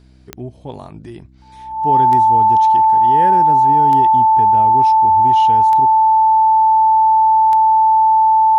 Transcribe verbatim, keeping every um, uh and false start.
u Holandiji. Pored izvođačke karijere razvijao je i pedagošku višestruku